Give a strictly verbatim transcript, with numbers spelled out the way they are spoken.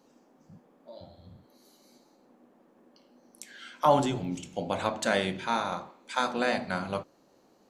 เอาจริงผมผมประทับใจภาคภาคแรกนะแล้ว